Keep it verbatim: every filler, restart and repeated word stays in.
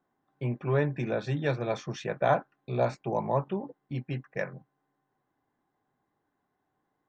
incloent-hi les illes de la Societat, les Tuamotu i Pitcairn.